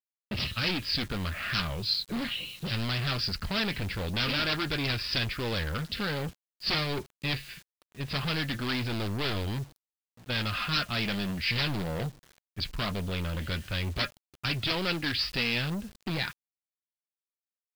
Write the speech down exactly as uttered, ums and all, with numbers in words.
I eat soup in my house, right. and my house is climate controlled. Now, not everybody has central air. True. So if it's one hundred degrees in the room, then a hot item in general is probably not a good thing. But I don't understand yeah.